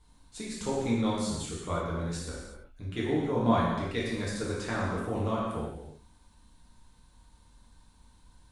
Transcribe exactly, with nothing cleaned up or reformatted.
"Cease talking nonsense," replied the minister, "and give all your might to getting us to the town before nightfall."